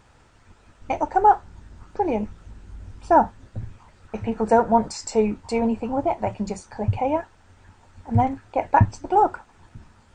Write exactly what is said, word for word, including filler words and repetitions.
it'll come up. Brilliant. So if people don't want to do anything with it, they can just click here and then get back to the blog.